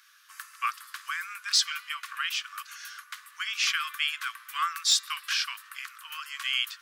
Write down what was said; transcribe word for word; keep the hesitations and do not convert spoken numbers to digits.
But when this will be operational, we shall be the one-stop shop in all you need